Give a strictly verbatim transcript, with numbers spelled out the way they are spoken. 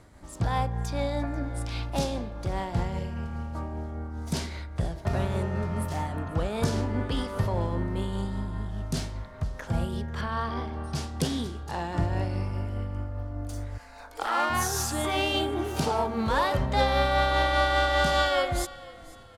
Buttons and dirt, the friends that went before me, clay pot, the earth. I'll sing for mothers.